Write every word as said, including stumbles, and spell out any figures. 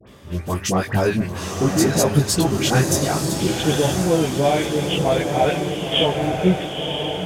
Und Schmalkalden. Und sie ist auch historisch einzigartig. Letzte Woche war ich in Schmalkalden joggen.